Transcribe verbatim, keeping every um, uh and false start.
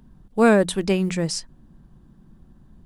Words were dangerous.